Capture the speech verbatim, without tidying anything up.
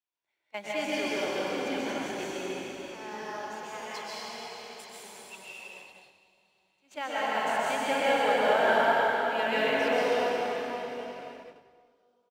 感谢主。接下来，时间交给我的。